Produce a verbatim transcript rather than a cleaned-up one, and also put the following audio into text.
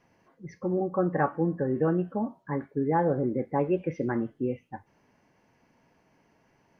Es como un contrapunto irónico al cuidado del detalle que se manifiesta.